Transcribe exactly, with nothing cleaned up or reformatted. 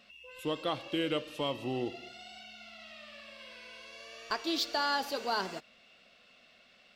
Sua carteira, por favor. Aqui está, seu guarda.